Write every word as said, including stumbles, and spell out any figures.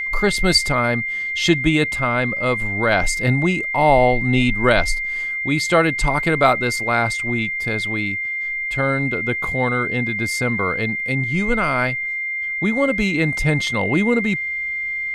Christmas time should be a time of rest, and we all need rest. We started talking about this last week as we turned the corner into December, and, and you and I, we want to be intentional. We want to be